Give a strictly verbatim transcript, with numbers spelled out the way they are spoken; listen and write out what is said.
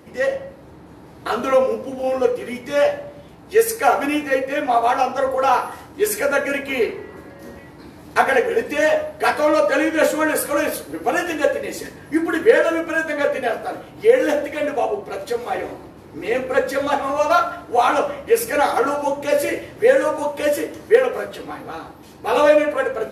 అయితే అందులో ముప్పు భూముల్లో తిరిగితే ఇసుక అవినీతి అయితే మా వాళ్ళందరూ కూడా ఇసుక దగ్గరికి అక్కడ వెళితే గతంలో తెలుగుదేశం వాళ్ళు ఇసుకలో విపరీతంగా తినేసారు, ఇప్పుడు వేద విపరీతంగా తినేస్తారు. ఏళ్ళు ఎందుకండి బాబు ప్రత్యామ్నాయం? మేం ప్రత్యామ్నాయం వల్ల వాళ్ళు ఇసుకను ఆళ్ళు బొక్కేసి వేళ్ళు బొక్కేసి వీళ్ళ ప్రత్యామ్నాయమా? బలమైనటువంటి